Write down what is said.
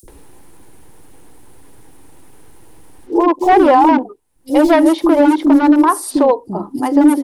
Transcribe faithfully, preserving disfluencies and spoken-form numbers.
O coreano, eu já vi os coreanos comendo uma sopa, mas eu não sei